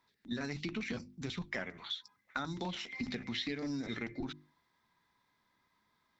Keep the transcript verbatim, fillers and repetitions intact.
la destitución de sus cargos. Ambos interpusieron el recurso